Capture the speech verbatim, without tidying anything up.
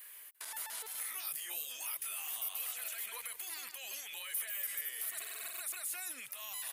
Radio Atlas ochenta y nueve punto uno F M presenta